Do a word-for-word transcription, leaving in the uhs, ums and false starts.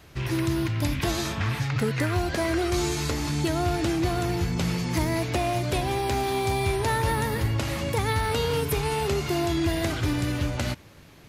届かぬ夜の果てでは大然と舞う